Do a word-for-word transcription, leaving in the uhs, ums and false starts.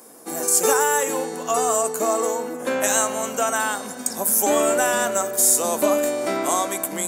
Lesz rájobb alkalom, elmondanám, ha volnának szavak, amik mi